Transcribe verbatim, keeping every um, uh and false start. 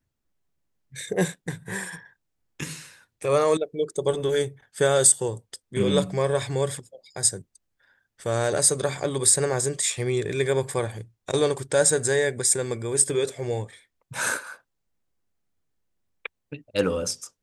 طب انا اقول لك نكته برضو ايه فيها اسقاط. بيقول لك امم. مره حمار في فرح اسد. فالاسد راح قال له بس انا ما عزمتش حمير، ايه اللي جابك فرحي؟ قال له انا كنت اسد زيك بس لما اتجوزت بقيت حمار. حلو يا اسطى.